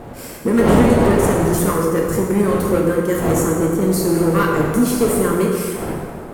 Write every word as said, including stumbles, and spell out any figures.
Le match de Ligue deux samedi soir au Stade Tribune entre Dunkerque et Saint-Etienne se jouera à guichet fermé.